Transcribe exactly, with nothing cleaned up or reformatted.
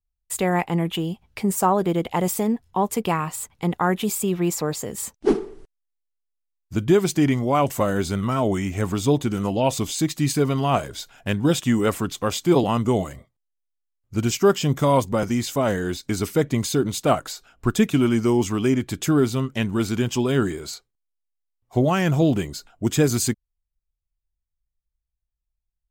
NextEra Energy, Consolidated Edison, AltaGas, and R G C Resources. The devastating wildfires in Maui have resulted in the loss of sixty-seven lives, and rescue efforts are still ongoing. The destruction caused by these fires is affecting certain stocks, particularly those related to tourism and residential areas. Hawaiian Holdings, which has a